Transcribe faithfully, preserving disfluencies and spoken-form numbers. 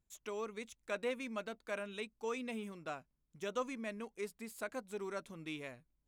Store ਵਿੱਚ ਕਦੇ ਵੀ ਮਦਦ ਕਰਨ ਲਈ ਕੋਈ ਨਹੀਂ ਹੁੰਦਾ ਜਦੋਂ ਵੀ ਮੈਨੂੰ ਇਸ ਦੀ ਸਖ਼ਤ ਜ਼ਰੂਰਤ ਹੁੰਦੀ ਹੈ।